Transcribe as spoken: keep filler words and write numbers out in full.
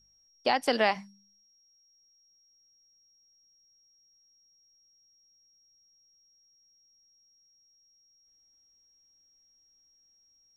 क्या चल रहा है?